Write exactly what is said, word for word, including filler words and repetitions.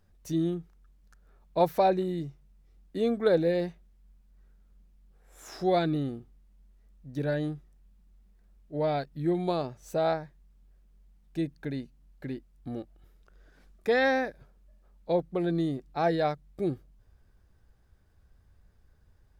Ti ofali ingwele fuwani girai wa yuma sa kikri kri mu ke okpulni ayaku